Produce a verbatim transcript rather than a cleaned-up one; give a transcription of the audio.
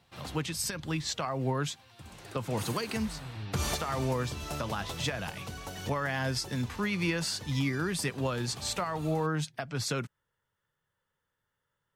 which is simply Star Wars The Force Awakens, Star Wars The Last Jedi. Whereas in previous years, it was Star Wars Episode